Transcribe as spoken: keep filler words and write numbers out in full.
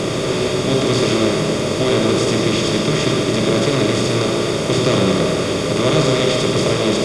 Вот высажено более двадцати тысяч цветущих и декоративно-лиственных кустарников. В два раза увеличится по сравнению с